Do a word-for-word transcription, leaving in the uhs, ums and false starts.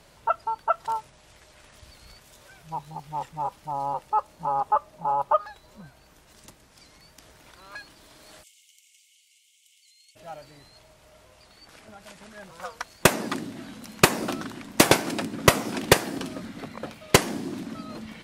Got it, dude. They're not gonna come in.